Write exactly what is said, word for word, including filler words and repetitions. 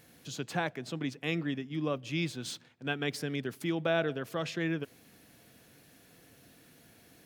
just attack and somebody's angry that you love Jesus, and that makes them either feel bad or they're frustrated.